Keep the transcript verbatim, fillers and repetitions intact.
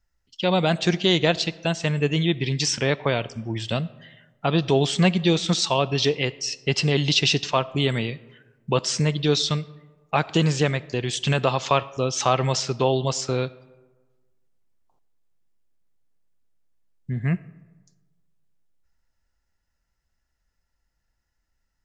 Ki ama ben Türkiye'yi gerçekten senin dediğin gibi birinci sıraya koyardım bu yüzden. Abi doğusuna gidiyorsun sadece et. Etin elli çeşit farklı yemeği. Batısına gidiyorsun Akdeniz yemekleri üstüne daha farklı sarması, dolması. Hı hı.